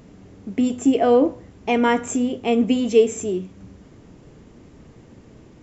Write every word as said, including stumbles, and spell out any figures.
B T O M R T and V J C